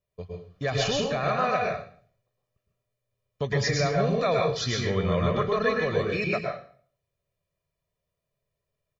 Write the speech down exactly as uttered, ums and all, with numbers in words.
y a su Cámara. Porque si la Junta o si el gobernador de Puerto Rico le quita